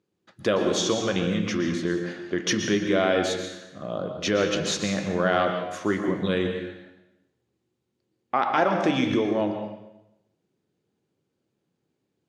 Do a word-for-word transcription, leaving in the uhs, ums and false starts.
dealt with so many injuries. They're, they're two big guys. Uh, Judge and Stanton were out frequently. I, I don't think you go wrong